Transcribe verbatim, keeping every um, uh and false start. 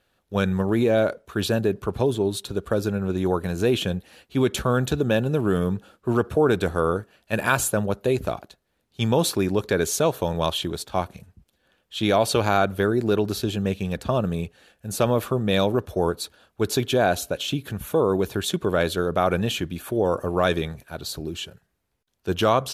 When Maria presented proposals to the president of the organization, he would turn to the men in the room who reported to her and ask them what they thought. He mostly looked at his cell phone while she was talking. She also had very little decision-making autonomy, and some of her mail reports would suggest that she confer with her supervisor about an issue before arriving at a solution. The job's